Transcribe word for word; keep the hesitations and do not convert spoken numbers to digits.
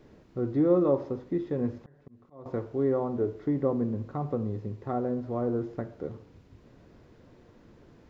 The duel of suspicion and spectrum costs have weighed on the three dominant companies in Thailand's wireless sector.